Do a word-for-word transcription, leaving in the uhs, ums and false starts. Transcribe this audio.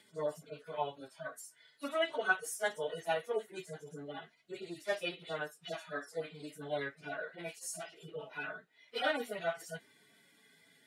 relatively for all of the parts. So what's really cool about this stencil is that it's really three stencils in one. You can use Jeff Davis pajamas, Jeff Hurst, or you can use them layered together. It makes such a cool pattern. The other thing about this stencil